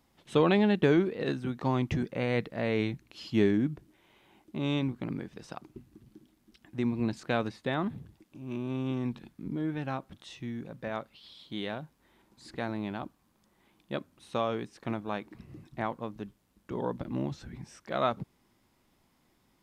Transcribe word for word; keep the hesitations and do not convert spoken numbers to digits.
So what I'm going to do is we're going to add a cube, and we're going to move this up. Then we're going to scale this down and move it up to about here, scaling it up. Yep, so it's kind of like out of the door a bit more, so we can scale up.